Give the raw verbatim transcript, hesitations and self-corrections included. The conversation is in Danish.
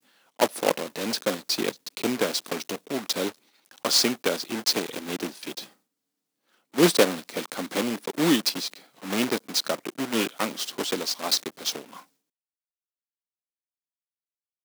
opfordrer danskerne til at kende deres kolesteroltal og sænke deres indtag af mættet fedt. Modstanderne kaldte kampagnen for uetisk og mente, at den skabte unødig angst hos ellers raske personer.